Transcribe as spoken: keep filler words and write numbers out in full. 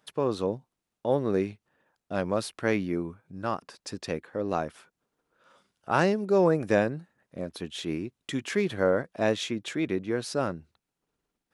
disposal, only I must pray you not to take her life." "I am going, then," answered she, "to treat her as she treated your son."